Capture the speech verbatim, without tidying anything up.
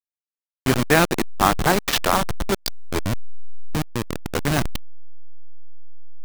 ihren Werbeetat leicht stark